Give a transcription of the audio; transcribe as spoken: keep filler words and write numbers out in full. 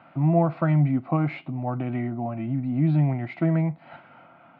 The more frames you push, the more data you're going to be using when you're streaming.